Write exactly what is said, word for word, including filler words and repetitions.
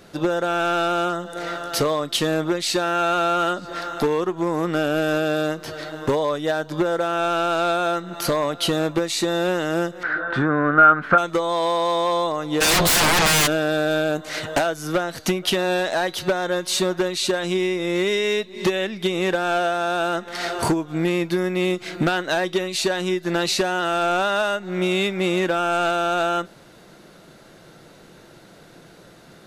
برم تا که بشم قربونت، باید برم تا که بشه جونم فدای جونت. از وقتی که اکبرت شده شهید دلگیرم، خوب میدونی من اگه شهید نشم میمیرم.